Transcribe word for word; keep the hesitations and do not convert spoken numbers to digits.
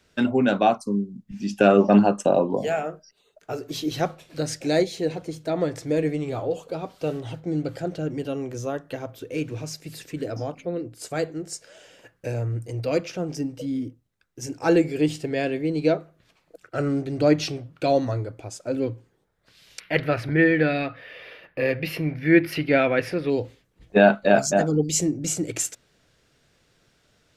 hohen Erwartungen, die ich daran hatte, aber. Ja, also ich, ich habe das Gleiche, hatte ich damals mehr oder weniger auch gehabt. Dann hat mir ein Bekannter mir dann gesagt gehabt, so, ey, du hast viel zu viele Erwartungen. Zweitens, ähm, in Deutschland sind die, sind alle Gerichte mehr oder weniger an den deutschen Gaumen angepasst. Also etwas milder, äh, bisschen würziger, weißt du, so. Ja, ja, Das ist ja. einfach nur ein bisschen, bisschen extra.